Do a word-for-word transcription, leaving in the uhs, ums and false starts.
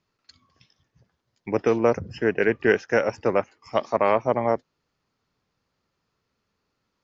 Бу тыллар сүөдэри түөскэ астылар, хараҕа хараҥар